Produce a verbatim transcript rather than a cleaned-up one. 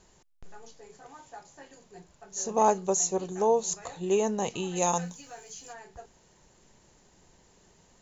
свадьба свердловск лена и ян